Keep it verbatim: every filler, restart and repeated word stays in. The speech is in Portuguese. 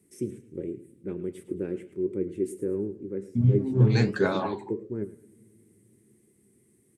sim, vai dar uma dificuldade para a digestão e vai, vai te dar uma dificuldade um pouco maior.